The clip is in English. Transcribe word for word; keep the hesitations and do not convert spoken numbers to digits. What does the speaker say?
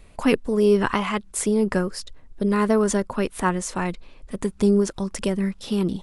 quite believe I had seen a ghost, but neither was I quite satisfied that the thing was altogether canny.